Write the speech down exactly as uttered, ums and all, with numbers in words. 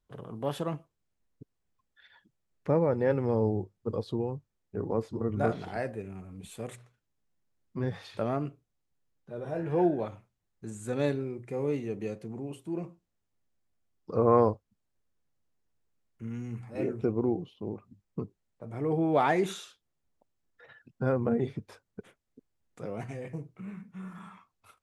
البشرة. طبعا يعني ما هو من أسوان يبقى أسمر لا لا، البشرة. عادي، مش شرط. ماشي. تمام. طب هل هو الزمالكاوية بيعتبروه أسطورة؟ اه، امم حلو. يعتبروه أسطورة. طب هل هو عايش؟ لا، ميت. تمام.